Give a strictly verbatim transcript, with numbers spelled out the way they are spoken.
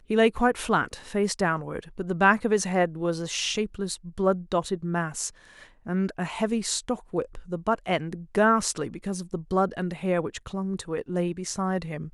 He lay quite flat, face downward, but the back of his head was a shapeless, blood-dotted mass, and a heavy stock-whip, the butt end ghastly because of the blood and hair which clung to it, lay beside him.